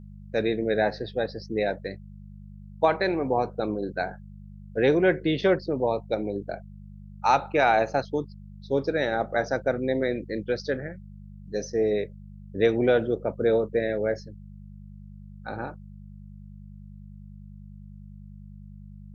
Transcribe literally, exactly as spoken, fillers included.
शरीर में रैशेस वैशेस ले आते हैं। कॉटन में बहुत कम मिलता है, रेगुलर टी शर्ट्स में बहुत कम मिलता है। आप क्या ऐसा सोच सोच रहे हैं, आप ऐसा करने में इंटरेस्टेड हैं, जैसे रेगुलर जो कपड़े होते हैं वैसे? हाँ।